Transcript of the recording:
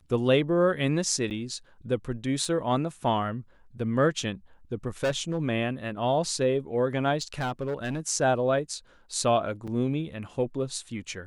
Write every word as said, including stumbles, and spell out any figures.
the laborer in the cities, the producer on the farm, the merchant, the professional man, and all save organized capital and its satellites saw a gloomy and hopeless future.